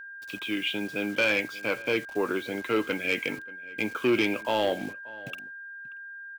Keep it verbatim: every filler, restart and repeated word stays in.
institutions and banks have headquarters in Copenhagen, including Alm.